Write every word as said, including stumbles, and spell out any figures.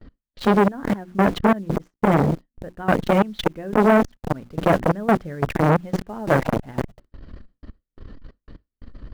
She did not have much money to spend, but thought James should go to West Point to get the military training his father had had.